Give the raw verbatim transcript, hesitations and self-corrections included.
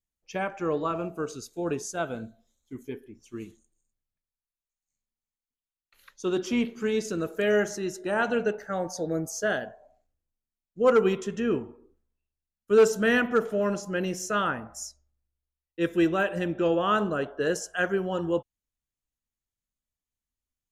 chapter eleven, verses forty-seven through fifty-three. So the chief priests and the Pharisees gathered the council and said, "What are we to do? For this man performs many signs. If we let him go on like this, everyone will